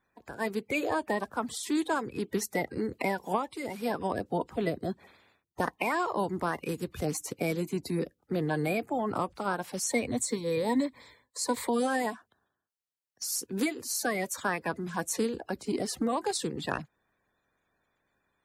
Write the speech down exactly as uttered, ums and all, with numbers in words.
revideret, da der kom sygdom i bestanden af rådyr her, hvor jeg bor på landet. Der er åbenbart ikke plads til alle de dyr, men når naboen opdrætter fasaner til jægerne, så fodrer jeg vildt, så jeg trækker dem hertil, og de er smukke, synes jeg.